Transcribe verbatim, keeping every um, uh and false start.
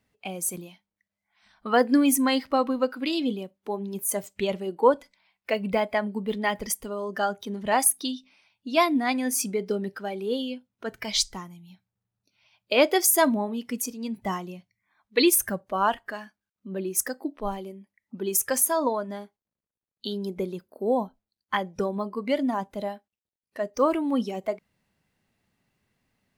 Эзеле. В одну из моих побывок в Ревеле, помнится, в первый год, когда там губернаторствовал Галкин-Вразский, я нанял себе домик в аллее под каштанами. Это в самом Екатеринентале, близко парка, близко купалин, близко салона и недалеко от дома губернатора, которому я так